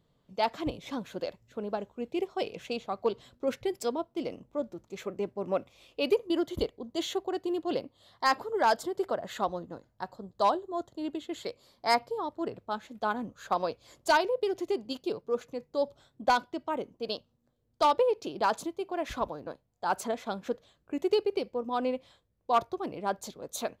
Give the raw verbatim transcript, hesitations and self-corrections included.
দেখা নেই সাংসদের। শনিবার কৃতির হয়ে সেই সকল প্রশ্নের জবাব দিলেন প্রদ্যুৎ কিশোর দেববর্মন। এদিন বিরোধীদের উদ্দেশ্য করে তিনি বলেন, এখন রাজনীতি করার সময় নয়, এখন দল মত নির্বিশেষে একে অপরের পাশে দাঁড়ানোর সময়। চাইলে বিরোধীদের দিকেও প্রশ্নের তোপ দাগতে পারেন তিনি, তবে এটি রাজনীতি করার সময় নয়। তাছাড়া সাংসদ কৃতি দেবী দেববর্মনের বর্তমানে রাজ্যে রয়েছেন।